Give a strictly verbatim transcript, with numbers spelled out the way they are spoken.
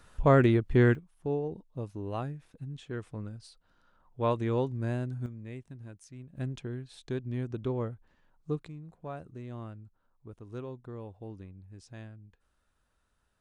party appeared full of life and cheerfulness, while the old man whom Nathan had seen enter stood near the door, looking quietly on, with a little girl holding his hand.